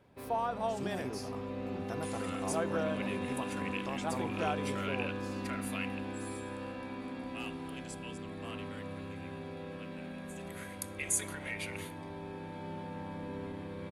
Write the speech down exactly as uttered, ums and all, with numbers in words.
Five whole minutes. Tämä tarina no burn. Nothing crowding your thoughts. Try to find it. Wow, really disposing of the body very quickly. Like that. Instant cremation.